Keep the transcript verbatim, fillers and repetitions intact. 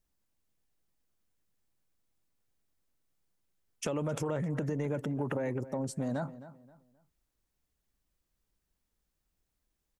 चलो मैं थोड़ा हिंट देने का तुमको ट्राई करता हूँ इसमें, है ना।